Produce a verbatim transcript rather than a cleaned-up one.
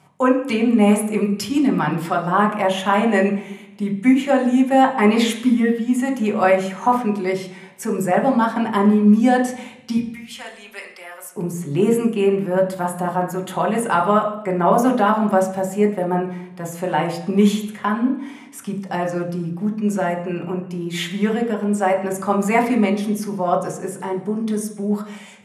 und demnächst im Thienemann Verlag erscheinen. Die Bücherliebe, eine Spielwiese, die euch hoffentlich zum Selbermachen animiert. Die Bücherliebe, in der es ums Lesen gehen wird, was daran so toll ist, aber genauso darum, was passiert, wenn man das vielleicht nicht kann. Es gibt also die guten Seiten und die schwierigeren Seiten. Es kommen sehr viele Menschen zu Wort. Es ist ein buntes Buch.